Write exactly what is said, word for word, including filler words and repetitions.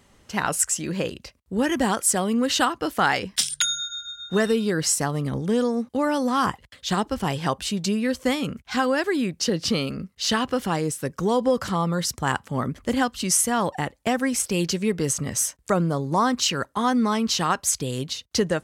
tasks you hate? What about selling with Shopify? Whether you're selling a little or a lot, Shopify helps you do your thing, however you cha-ching. Shopify is the global commerce platform that helps you sell at every stage of your business. From the launch your online shop stage to the